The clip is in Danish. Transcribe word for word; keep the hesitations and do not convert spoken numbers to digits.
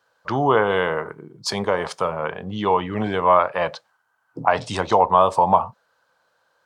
Du øh, tænker efter ni år i Unilever, at ej, de har gjort meget for mig.